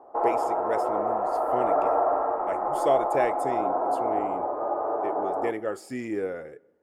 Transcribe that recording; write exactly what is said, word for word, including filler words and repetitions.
basic wrestling moves fun again. Like you saw the tag team between, it was Danny Garcia